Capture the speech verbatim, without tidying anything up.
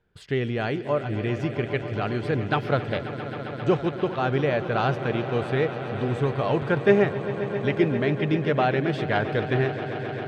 آسٹریلیائی اور انگریزی کرکٹ کھلاڑیوں سے نفرت ہے جو خود تو قابل اعتراض طریقوں سے دوسروں کو آؤٹ کرتے ہیں لیکن منکیڈنگ کے بارے میں شکایت کرتے ہیں۔